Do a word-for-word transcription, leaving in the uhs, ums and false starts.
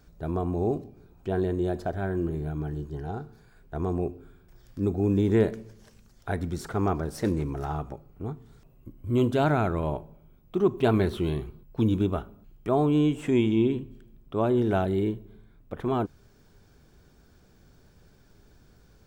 ဒါမှမဟုတ်ပြန်လည်နေရာချထားတဲ့နေရာမှာနေကြလားဒါမှမဟုတ်ငကူနေတဲ့ I D P စခန်းမှာပဲဆက်နေမလားပေါ့နော်ညွန်ကြားတာတော့သူတို့ပြန်မယ်ဆိုရင်ကူညီပေးပါပြောင်းရေးရွှေ့ရေးတွားရေးလာရေးပထမ